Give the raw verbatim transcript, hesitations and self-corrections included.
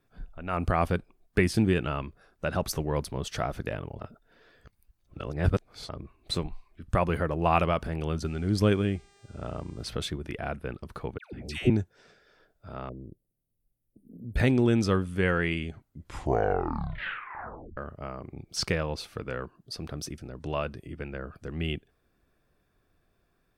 a nonprofit based in Vietnam that helps the world's most trafficked animal. Um, so you've probably heard a lot about pangolins in the news lately, um, especially with the advent of COVID nineteen. Um, pangolins are very prime um, scales for their, sometimes even their blood, even their, their meat.